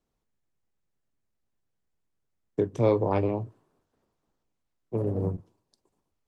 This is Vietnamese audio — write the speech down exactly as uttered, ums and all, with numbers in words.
Tuổi thơ của anh á. Ừ.